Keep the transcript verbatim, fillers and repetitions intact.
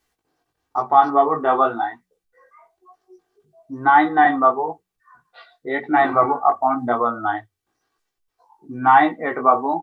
upon Babu double nine, nine nine Babu eight nine Babu upon double nine, nine eight Babu